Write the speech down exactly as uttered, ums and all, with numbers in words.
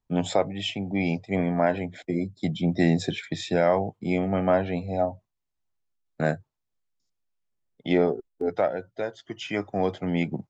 não sabe distinguir entre uma imagem fake de inteligência artificial e uma imagem real, né? E eu, eu, ta- eu até discutia com outro amigo